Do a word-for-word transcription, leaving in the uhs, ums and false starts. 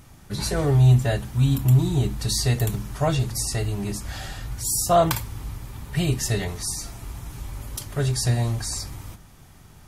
This over means that we need to set in the project settings some page settings. Project settings